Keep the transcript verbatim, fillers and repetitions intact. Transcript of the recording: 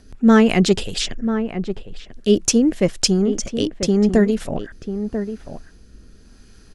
My education. My education. eighteen fifteen to eighteen thirty-four. eighteen thirty-four.